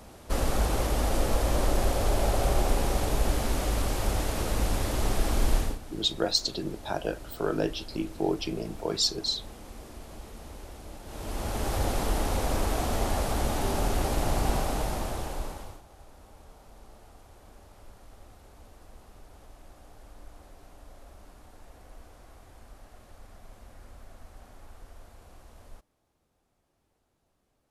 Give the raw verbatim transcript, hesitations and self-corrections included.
He was arrested in the paddock for allegedly forging invoices.